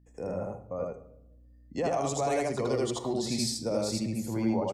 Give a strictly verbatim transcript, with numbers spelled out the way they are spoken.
Uh, but yeah, I was glad I got to go there. It was cool to see uh, C P three, watch